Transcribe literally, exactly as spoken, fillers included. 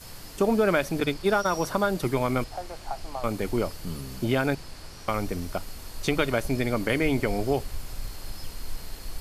조금 전에 말씀드린 일 안하고 삼 안 적용하면 팔백사십만 원 되고요. 음. 이 안은 만 원 됩니다. 지금까지 말씀드린 건 매매인 경우고